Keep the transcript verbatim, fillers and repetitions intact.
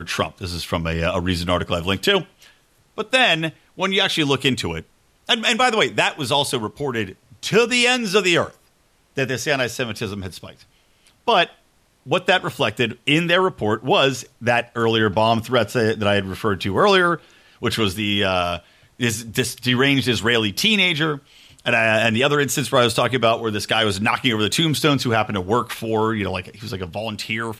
for Trump. This is from a, a recent article I've linked to. But then when you actually look into it, and, and by the way, that was also reported to the ends of the earth that this anti-Semitism had spiked. But what that reflected in their report was that earlier bomb threats that I had referred to earlier, which was the uh, this, this deranged Israeli teenager, and, I, and the other instance where I was talking about where this guy was knocking over the tombstones who happened to work for, you know, like he was like a volunteer